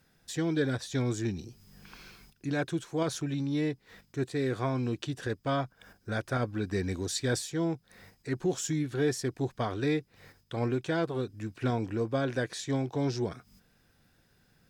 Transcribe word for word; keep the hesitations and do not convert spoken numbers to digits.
des Nations Unies. Il a toutefois souligné que Téhéran ne quitterait pas la table des négociations et poursuivrait ses pourparlers dans le cadre du plan global d'action conjoint.